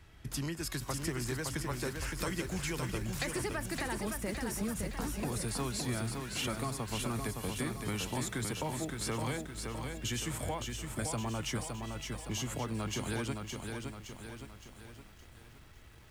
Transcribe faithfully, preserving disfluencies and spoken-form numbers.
Timide, est-ce que c'est parce que est-ce que c'est parce que t'as eu des coups durs dans ta vie? Est-ce que c'est parce que t'as la grosse tête aussi? On sait pas. Ouais, c'est ça aussi, hein. Chacun a sa façon d'interpréter, mais je pense que c'est pas faux, c'est vrai, c'est vrai. Je suis froid, mais c'est ma nature, c'est ma nature. Je suis froid de nature. Il y a des gens, il y a des gens, il y a des gens.